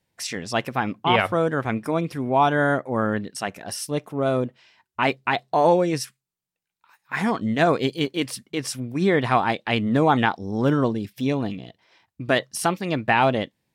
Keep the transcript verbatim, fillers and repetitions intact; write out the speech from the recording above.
textures. Like if I'm off-road yeah. or if I'm going through water or it's like a slick road, I, I always, I don't know. It, it, it's it's weird how I, I know I'm not literally feeling it, but something about it